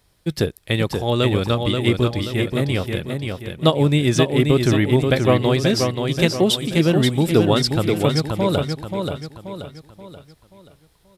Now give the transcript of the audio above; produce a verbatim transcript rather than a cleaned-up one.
muted and your caller will not be able to hear any of them. Not only is it able to remove background noises, it can also even remove the ones coming from your caller.